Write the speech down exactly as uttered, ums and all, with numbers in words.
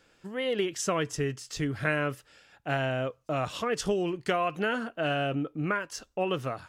Really excited to have uh, a Heighthall gardener, um, Matt Oliver,